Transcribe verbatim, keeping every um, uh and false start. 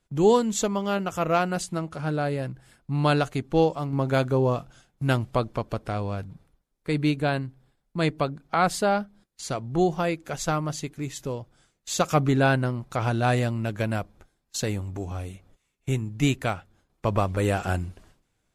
Doon sa mga nakaranas ng kahalayan, malaki po ang magagawa ng pagpapatawad. Kaibigan, may pag-asa sa buhay kasama si Kristo sa kabila ng kahalayang naganap sa iyong buhay. Hindi ka pababayaan.